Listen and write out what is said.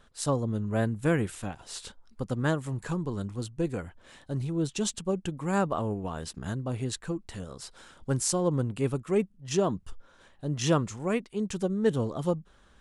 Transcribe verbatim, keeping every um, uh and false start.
Solomon ran very fast, but the man from Cumberland was bigger, and he was just about to grab our wise man by his coat-tails when Solomon gave a great jump, and jumped right into the middle of a